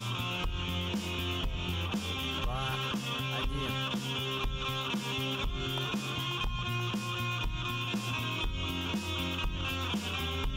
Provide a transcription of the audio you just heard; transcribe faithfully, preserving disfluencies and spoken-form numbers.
два, один.